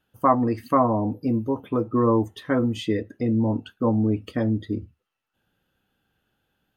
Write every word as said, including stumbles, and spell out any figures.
family farm in Butler Grove Township in Montgomery County.